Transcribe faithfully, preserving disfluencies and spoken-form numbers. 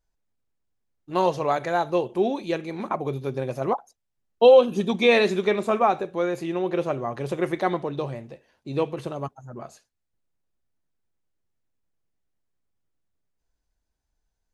No, solo va a quedar dos, tú y alguien más, porque tú te tienes que salvar. O si tú quieres, si tú quieres no salvarte, puedes decir, yo no me quiero salvar, quiero sacrificarme por dos gente. Y dos personas van a salvarse.